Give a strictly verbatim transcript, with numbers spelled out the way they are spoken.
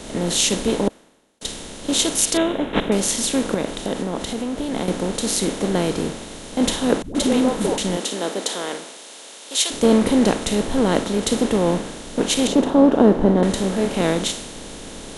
should be ordered. He should still express his regret at not having been able to suit the lady, and hope to be more fortunate another time. He should then conduct her politely to the door, which he should hold open until her carriage